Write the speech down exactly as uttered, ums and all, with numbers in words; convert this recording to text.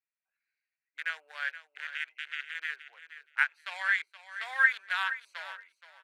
You know what? It, it, it, it is what it is. I'm sorry, sorry, not sorry.